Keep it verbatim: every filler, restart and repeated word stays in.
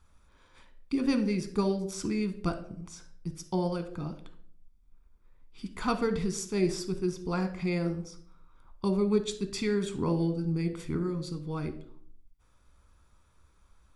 Give him these gold sleeve buttons. It's all I've got. He covered his face with his black hands, over which the tears rolled and made furrows of white.